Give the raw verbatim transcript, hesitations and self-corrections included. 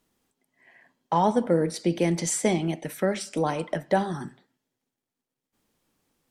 All the birds begin to sing at the first light of dawn.